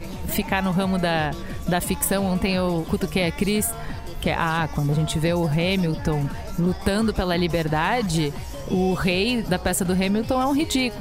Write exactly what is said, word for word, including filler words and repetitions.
ficar no ramo da, da ficção, ontem eu cutuquei a Cris, que é, ah, quando a gente vê o Hamilton lutando pela liberdade, o rei da peça do Hamilton é um ridículo.